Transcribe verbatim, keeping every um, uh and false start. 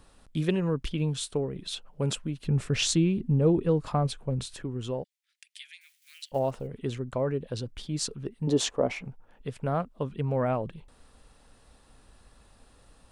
Even in repeating stories, whence we can foresee no ill consequence to result, the giving of one's author is regarded as a piece of indiscretion, if not of immorality.